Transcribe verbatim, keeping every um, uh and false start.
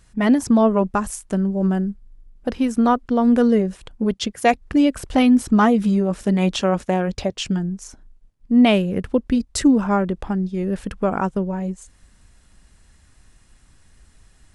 Man is more robust than woman, but he is not longer lived, which exactly explains my view of the nature of their attachments. Nay, it would be too hard upon you if it were otherwise.